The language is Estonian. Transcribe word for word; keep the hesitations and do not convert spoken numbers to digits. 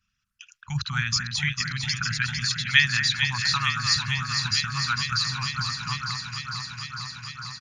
kohtu ees, et süüdi tunnistada süüdistusi meedias, omaks saladus, meedias,